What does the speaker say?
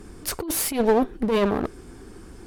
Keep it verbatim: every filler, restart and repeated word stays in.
silu démonu.